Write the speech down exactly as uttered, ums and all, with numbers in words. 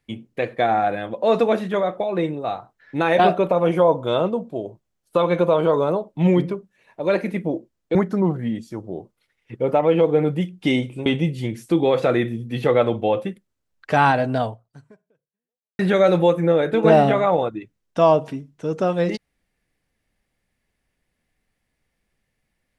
Eita caramba. Ô, tu gosta de jogar qual lane lá? Na época que Ca- eu tava jogando, pô. Sabe o que é que eu tava jogando? Muito. Agora que, tipo, eu muito no vício, pô. Eu tava jogando de Caitlyn e de Jinx. Tu gosta ali de, de jogar no bot? Cara, não. De jogar no bot não é. Tu gosta de Não. jogar onde? Top. Totalmente.